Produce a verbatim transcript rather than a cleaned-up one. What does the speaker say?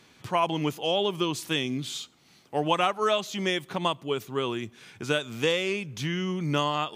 problem with all of those things, or whatever else you may have come up with, really, is that they do not